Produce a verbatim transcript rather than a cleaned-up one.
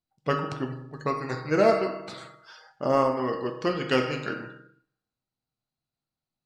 покупки накладных не радуют. А, Новый год тоже годный как бы